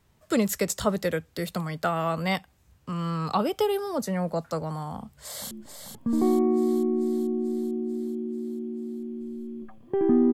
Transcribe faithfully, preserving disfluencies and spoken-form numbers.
ップにつけて食べてるっていう人もいたね。うん、揚げてる芋餅に多かったかな。